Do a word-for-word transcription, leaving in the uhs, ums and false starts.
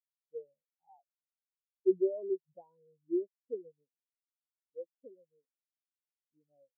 The, uh, the world is dying. We're killing it. We're killing it. You know,